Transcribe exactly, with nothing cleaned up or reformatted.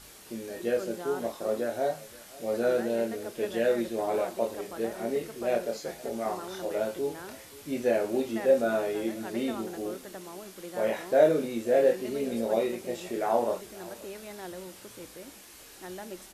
النجاسة مخرجها وزاد المتجاوز على قدر الدرهم لا تصح معه الصلاة إذا وجد ما يزيده ويحتال لإزالته من غير كشف العورة.